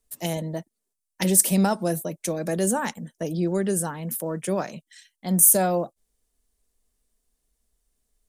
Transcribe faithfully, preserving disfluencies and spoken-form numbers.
And I just came up with like joy by design, that you were designed for joy. And so